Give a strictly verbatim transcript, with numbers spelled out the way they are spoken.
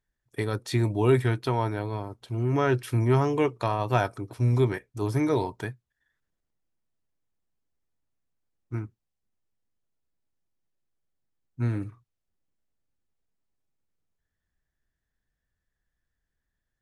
내가 지금 뭘 결정하냐가 정말 중요한 걸까가 약간 궁금해. 너 생각은 어때? 응, 응,